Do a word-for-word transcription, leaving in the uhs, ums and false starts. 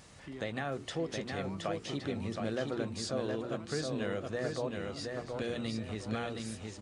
They now tortured him by keeping his malevolent soul a prisoner of their bodies, burning his mouth,